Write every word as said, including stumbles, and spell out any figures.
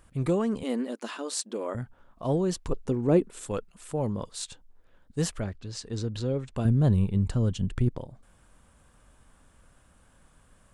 And going in at the house door, always put the right foot foremost. This practice is observed by many intelligent people.